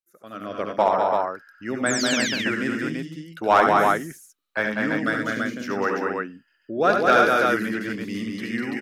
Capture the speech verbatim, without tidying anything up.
on another part. You mentioned unity twice, and you mentioned joy. What does unity mean to you?